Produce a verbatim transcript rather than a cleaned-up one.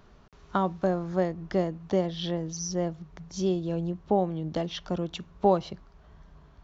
а б в г д ж з в где я не помню дальше короче пофиг